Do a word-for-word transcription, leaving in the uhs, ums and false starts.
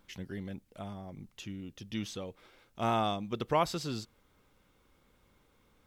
agreement um, to to do so. Um, but the process is